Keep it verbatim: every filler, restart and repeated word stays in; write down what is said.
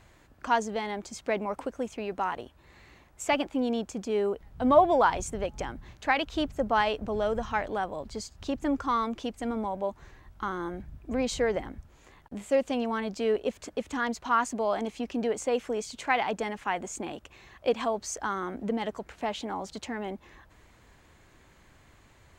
cause venom to spread more quickly through your body. Second thing you need to do, immobilize the victim. Try to keep the bite below the heart level. Just keep them calm, keep them immobile, um, reassure them. The third thing you want to do, if, if time's possible and if you can do it safely, is to try to identify the snake. It helps um, the medical professionals determine